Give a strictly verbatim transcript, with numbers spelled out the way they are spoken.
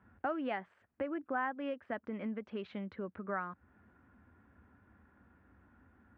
Oh yes, they would gladly accept an invitation to a pogrom.